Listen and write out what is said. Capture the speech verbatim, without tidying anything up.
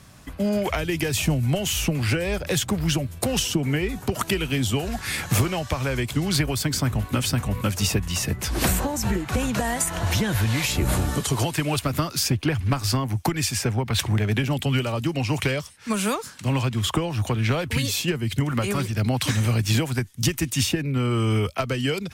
ou allégations mensongères. Est-ce que vous en consommez? Pour quelles raisons? Venez en parler avec nous, zéro cinq cinquante-neuf cinquante-neuf dix-sept dix-sept. France Bleu Pays Basque, bienvenue chez vous. Notre grand témoin ce matin, c'est Claire Marzin. Vous connaissez sa voix parce que vous l'avez déjà entendue à la radio. Bonjour Claire. Bonjour. Dans le Radio Score, je crois déjà. Et puis oui. Ici avec nous le matin, oui. évidemment, entre neuf heures et dix heures. Vous êtes diététicienne à Bayonne.